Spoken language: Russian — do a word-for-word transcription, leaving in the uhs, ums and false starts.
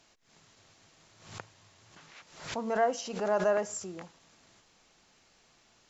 умирающие города россии